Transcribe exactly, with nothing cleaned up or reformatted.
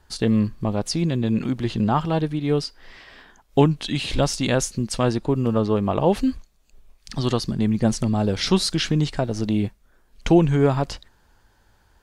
aus dem Magazin in den üblichen Nachladevideos. Und ich lasse die ersten zwei Sekunden oder so immer laufen, sodass man eben die ganz normale Schussgeschwindigkeit, also die Tonhöhe hat.